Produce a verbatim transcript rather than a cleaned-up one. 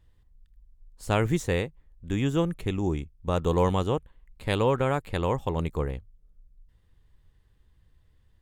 চাৰ্ভিচে দুয়োজন খেলুৱৈ বা দলৰ মাজত খেলৰ দ্বাৰা খেলৰ সলনি কৰে।